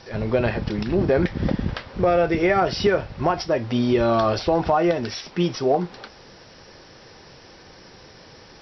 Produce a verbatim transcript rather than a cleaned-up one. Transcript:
and I'm gonna have to remove them. But uh, the A R is here, much like the uh, Stormfire and the Speed Swarm.